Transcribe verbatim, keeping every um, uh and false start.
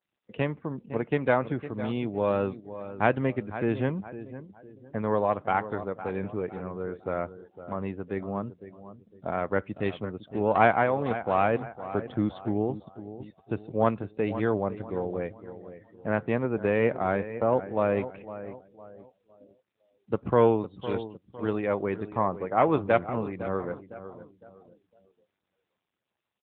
It came from what it came down to for me was I had to make a decision, and there were a lot of factors that played into it. You know, there's uh, money's a big one, uh, reputation of the school. I, I only applied for two schools, just one to stay here, one to go away. And at the end of the day, I felt like the pros just really outweighed the cons. Like I was definitely nervous.